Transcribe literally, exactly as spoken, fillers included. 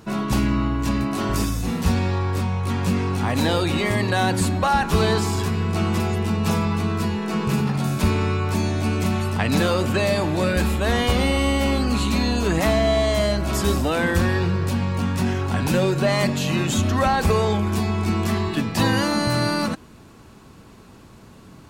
I know you're not spotless. I know there were things you had to learn. I know that you struggle to do